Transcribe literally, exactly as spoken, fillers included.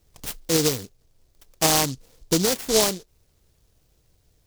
It ain't. Um, the next one